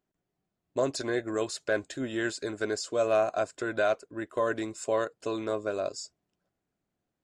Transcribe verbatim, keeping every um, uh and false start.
Montenegro spent two years in Venezuela after that recording four telenovelas.